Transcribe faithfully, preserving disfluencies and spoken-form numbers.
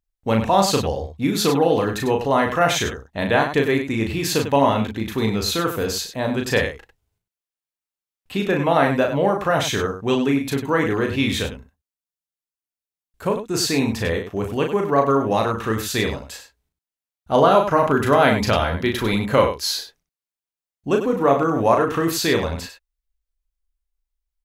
When possible, use a roller to apply pressure and activate the adhesive bond between the surface and the tape. Keep in mind that more pressure will lead to greater adhesion. Coat the seam tape with liquid rubber waterproof sealant. Allow proper drying time between coats. Liquid rubber waterproof sealant